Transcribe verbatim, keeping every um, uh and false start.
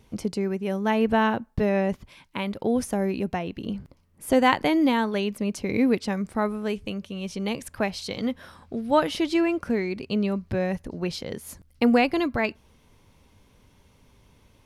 to do with your labor, birth, and also your baby. So that then now leads me to, which I'm probably thinking is your next question, what should you include in your birth wishes? And we're going to break